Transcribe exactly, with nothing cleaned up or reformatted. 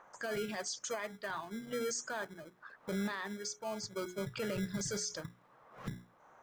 Scully has tracked down Lewis Cardinal, the man responsible for killing her sister.